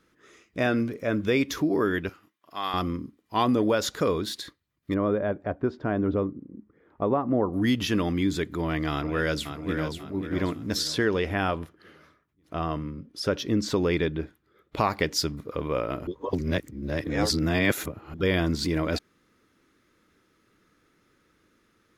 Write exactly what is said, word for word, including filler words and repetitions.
And and they toured um, on the West Coast. You know, at, at this time, there was a a lot more regional music going on, right. whereas, on, whereas you know, we, we don't necessarily have um, such insulated pockets of, of uh, ne- ne- yeah. bands, you know, as